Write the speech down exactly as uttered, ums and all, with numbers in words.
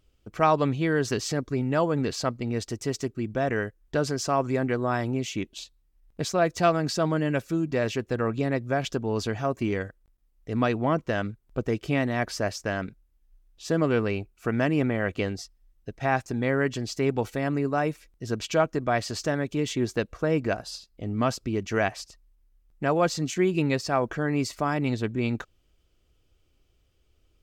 The problem here is that simply knowing that something is statistically better doesn't solve the underlying issues. It's like telling someone in a food desert that organic vegetables are healthier. They might want them, but they can't access them. Similarly, for many Americans, the path to marriage and stable family life is obstructed by systemic issues that plague us and must be addressed. Now, what's intriguing is how Kearney's findings are being